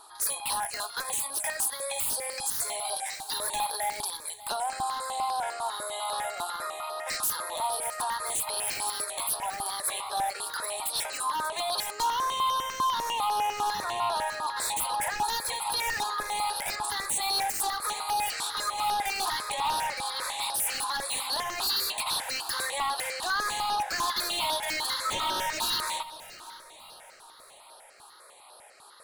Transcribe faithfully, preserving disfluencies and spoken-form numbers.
Take out your blessings, cause they stay, stay. You're not letting it go. So all your promise, baby, it's what everybody craves. You already know. So come on, you feel the break. Fancy yourself with me. You want it, I got it. See what you like. We could have it all, but the end of the night.